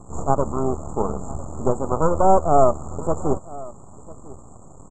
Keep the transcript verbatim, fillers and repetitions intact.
Attleboro Quarry. You guys ever heard of that? Uh, it's actually